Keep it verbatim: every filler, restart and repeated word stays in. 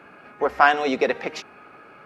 where finally you get a picture